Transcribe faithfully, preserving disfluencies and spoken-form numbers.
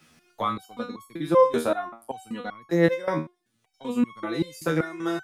quando ascoltate questo episodio sarà o sul mio canale Telegram o sul mio canale Instagram